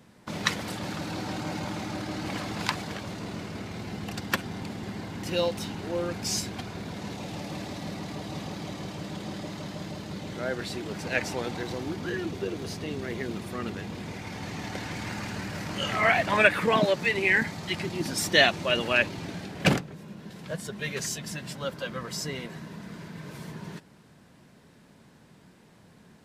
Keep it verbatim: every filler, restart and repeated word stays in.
Tilt works. Driver's seat looks excellent. There's a little bit of a stain right here in the front of it. Alright, I'm going to crawl up in here. It could use a step, by the way. That's the biggest six inch lift I've ever seen.